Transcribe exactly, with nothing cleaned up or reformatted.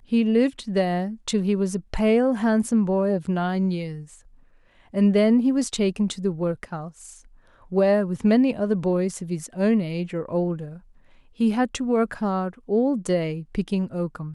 He lived there till he was a pale, handsome boy of nine years, and then he was taken to the workhouse, where, with many other boys of his own age or older, he had to work hard all day picking oakum.